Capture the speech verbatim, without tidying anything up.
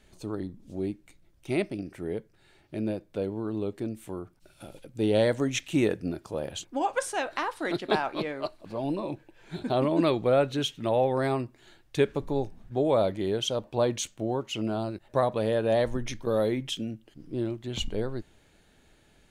three-week camping trip, and that they were looking for uh, the average kid in the class. What was so average about you? I don't know. I don't know, but I was just an all-around typical boy, I guess. I played sports, and I probably had average grades and, you know, just everything.